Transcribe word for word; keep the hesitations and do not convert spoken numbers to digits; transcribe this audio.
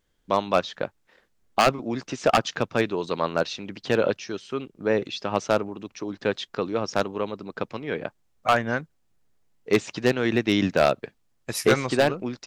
Bambaşka. Abi ultisi aç kapaydı o zamanlar. Şimdi bir kere açıyorsun ve işte hasar vurdukça ulti açık kalıyor. Hasar vuramadı mı kapanıyor ya. Aynen. Eskiden öyle değildi abi. Eskiden Eskiden nasıldı? ulti